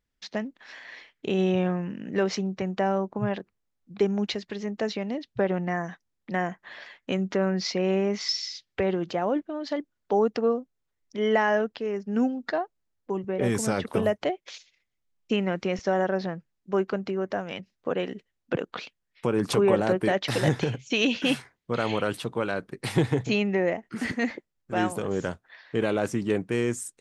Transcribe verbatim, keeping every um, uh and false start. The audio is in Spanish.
gustan. Em, los he intentado comer de muchas presentaciones, pero nada, nada. Entonces, pero ya volvemos al otro lado que es nunca volver a comer Exacto. chocolate. Sí, no, tienes toda la razón. Voy contigo también por el brócoli, Por el cubierto de cada chocolate. chocolate. Sí, Por amor al chocolate. sin duda. Listo, Vamos. mira. Mira, la siguiente es